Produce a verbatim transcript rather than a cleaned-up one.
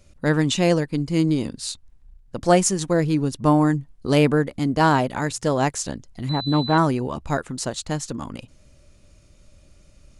Reverend Shaler continues, "The places where he was born, labored, and died are still extant and have no value apart from such testimony."